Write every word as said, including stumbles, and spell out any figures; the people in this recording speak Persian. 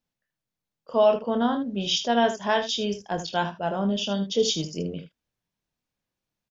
کارکنان بیشتر از هر چیز از رهبرانشان چه چیزی می‌خواهند؟